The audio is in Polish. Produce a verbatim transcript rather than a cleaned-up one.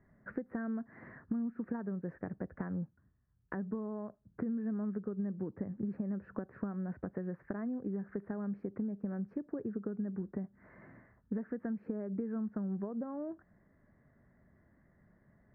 Chwycam moją szufladę ze skarpetkami. Albo tym, że mam wygodne buty. Dzisiaj na przykład szłam na spacerze z Franią i zachwycałam się tym, jakie mam ciepłe i wygodne buty. Zachwycam się bieżącą wodą,